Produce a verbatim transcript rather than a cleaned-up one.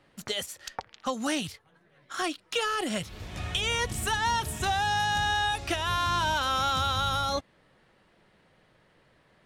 this. Oh, wait. I got it. It's a circle.